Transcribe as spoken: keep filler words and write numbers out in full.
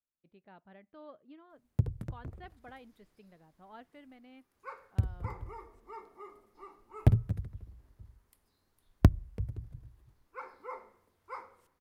बेटी का अपहरण, तो यू नो कॉन्सेप्ट बड़ा इंटरेस्टिंग लगा था। और फिर मैंने आ,